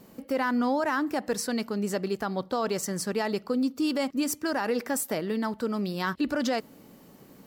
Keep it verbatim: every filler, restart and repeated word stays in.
Permetteranno ora anche a persone con disabilità motorie, sensoriali e cognitive di esplorare il castello in autonomia. Il progetto